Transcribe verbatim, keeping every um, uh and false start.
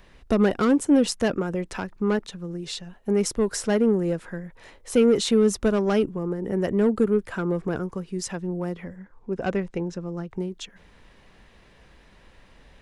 But my aunts and their stepmother talked much of Alicia, and they spoke slightingly of her, saying that she was but a light woman, and that no good would come of my Uncle Hugh's having wed her, with other things of a like nature.